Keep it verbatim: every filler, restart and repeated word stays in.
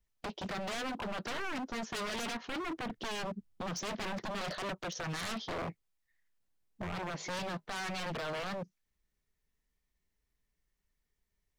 es que cambiaron como todo, entonces igual era fome porque, no sé, por último dejar los personajes o algo así, no estaban en rodón.